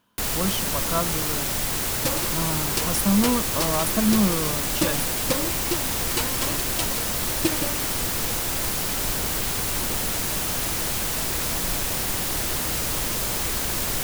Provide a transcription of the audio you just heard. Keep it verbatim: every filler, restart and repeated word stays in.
больше показывает а, основную, а, остальную часть.